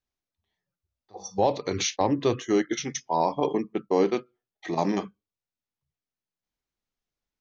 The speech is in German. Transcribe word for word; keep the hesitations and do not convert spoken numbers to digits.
Das Wort entstammt der türkischen Sprache und bedeutet „Flamme“.